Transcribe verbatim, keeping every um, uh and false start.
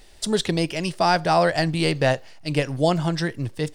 Customers can make any five dollar N B A bet and get one hundred fifty